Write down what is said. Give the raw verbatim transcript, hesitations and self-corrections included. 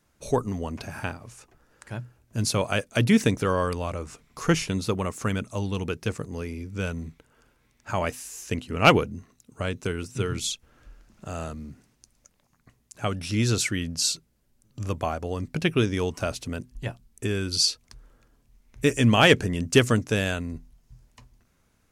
important one to have. Okay. And so I, I do think there are a lot of Christians that want to frame it a little bit differently than how I think you and I would, right? There's mm-hmm. there's um, how Jesus reads the Bible, and particularly the Old Testament, yeah. is, in my opinion, different than